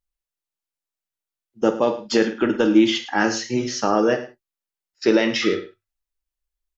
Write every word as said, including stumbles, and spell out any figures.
The pup jerked the leash as he saw the feline shape.